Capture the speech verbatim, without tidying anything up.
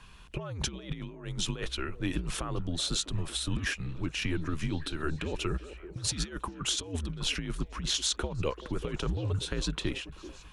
Applying to Lady Loring's letter the infallible system of solution which she had revealed to her daughter, Missus Eyrecourt solved the mystery of the priest's conduct without a moment's hesitation.